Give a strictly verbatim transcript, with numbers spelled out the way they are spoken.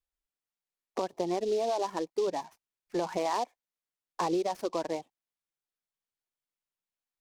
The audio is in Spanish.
por tener miedo a las alturas, flojear al ir a socorrer.